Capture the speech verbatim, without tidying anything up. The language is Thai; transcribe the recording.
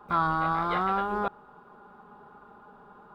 อยากให้มันดูแบบ